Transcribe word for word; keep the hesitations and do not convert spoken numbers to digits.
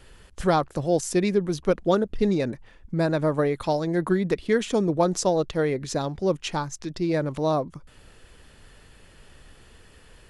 Throughout the whole city there was but one opinion. Men of every calling agreed that here shone the one solitary example of chastity and of love.